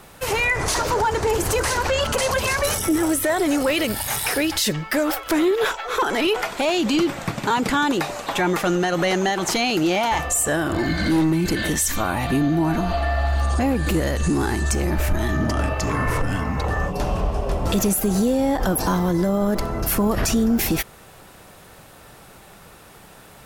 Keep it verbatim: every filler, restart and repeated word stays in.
Here, Alpha One to base. Do you copy? Can anyone hear me? Now, is that any way to greet your girlfriend, honey? Hey, dude. I'm Connie, drummer from the metal band Metal Chain, yeah. So, you made it this far, have you, mortal? Very good, my dear friend. My dear friend. It is the year of our Lord, fourteen fifty.